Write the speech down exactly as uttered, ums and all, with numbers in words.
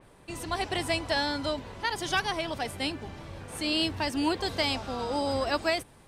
Cima representando. Cara, você joga Halo faz tempo? Sim, faz muito tempo. O, eu conheci